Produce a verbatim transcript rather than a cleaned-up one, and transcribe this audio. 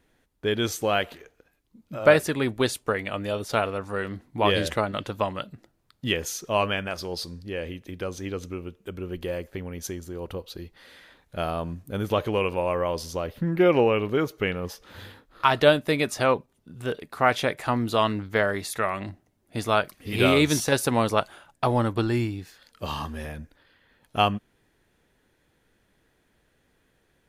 They're just like... Uh, basically whispering on the other side of the room while yeah. he's trying not to vomit. Yes. Oh man, that's awesome. Yeah, he he does he does a bit of a, a bit of a gag thing when he sees the autopsy. Um, and there's like a lot of eye rolls. It's like, get a load of this penis. I don't think it's helped that Krycek comes on very strong. He's like, he, he even says to someone, he's like, I want to believe. Oh man. Um.